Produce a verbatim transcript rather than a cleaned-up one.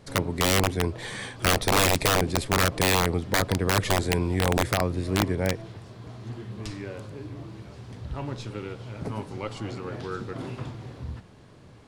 couple games, and uh, tonight he kind of just went out there and was barking directions, and you know we followed his lead tonight. The, uh, how much of it, I don't know if luxury is the right word, but